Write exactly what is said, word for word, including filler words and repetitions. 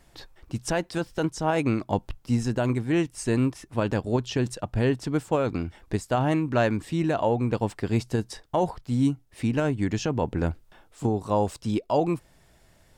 Die Zeit wird dann zeigen, ob diese dann gewillt sind, Walter Rothschilds Appell zu befolgen. Bis dahin bleiben viele Augen darauf gerichtet, auch die vieler jüdischer Bobble. Worauf die Augen